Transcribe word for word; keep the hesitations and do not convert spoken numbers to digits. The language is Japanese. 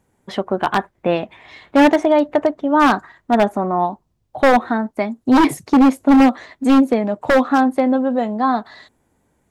職があって、で、私が行った時は、まだその後半戦、イエス・キリストの人生の後半戦の部分が、